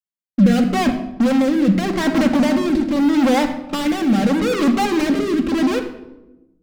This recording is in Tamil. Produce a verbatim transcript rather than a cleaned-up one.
டாக்டர், என்னை மிட்டாய் சாப்பிடக்கூடாது என்று சொன்னீங்க, ஆனா மருந்து மிட்டாய் மாதிரி இருக்கிறது.